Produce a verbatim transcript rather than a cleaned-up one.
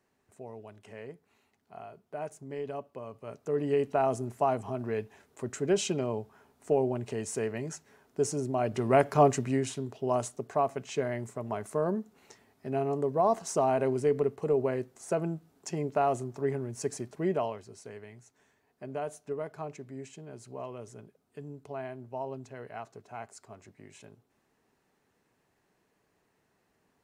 four oh one K. Uh, that's made up of uh, thirty-eight thousand five hundred dollars for traditional four oh one K savings. This is my direct contribution plus the profit sharing from my firm. And then on the Roth side, I was able to put away seventeen thousand three hundred sixty-three dollars of savings. And that's direct contribution as well as an in-plan voluntary after-tax contribution.